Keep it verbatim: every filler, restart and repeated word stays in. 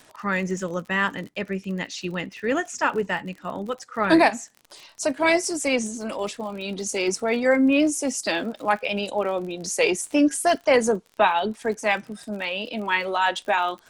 Crohn's is all about and everything that she went through. Let's start with that, Nicole. What's Crohn's? Okay. So Crohn's disease is an autoimmune disease where your immune system, like any autoimmune disease, thinks that there's a bug, for example, for me, in my large bowel